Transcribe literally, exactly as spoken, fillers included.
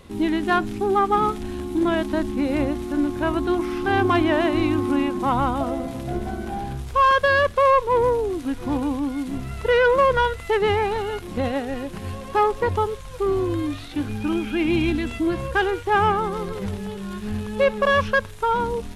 Нельзя слова, но эта песенка в душе моей жива. Под эту музыку при лунном свете в толпе танцующих кружились мы скользя, и прошептал